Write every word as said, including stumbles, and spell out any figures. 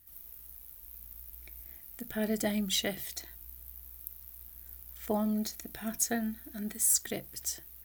The paradigm shift formed the pattern and the script